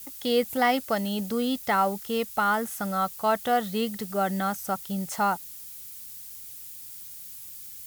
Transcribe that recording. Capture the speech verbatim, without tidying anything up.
केचलाई पनि दुई टाउके पालसँग cutter rigged गर्न सकिन्छ।